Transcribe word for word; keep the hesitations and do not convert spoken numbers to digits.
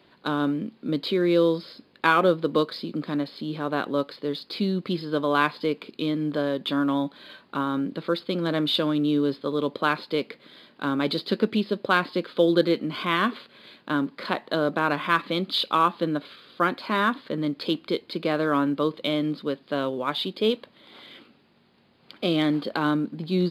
um, materials out of the book so you can kind of see how that looks. There's two pieces of elastic in the journal. Um, the first thing that I'm showing you is the little plastic. Um, I just took a piece of plastic, folded it in half, um, cut uh, about a half inch off in the front half, and then taped it together on both ends with uh, washi tape. And um, use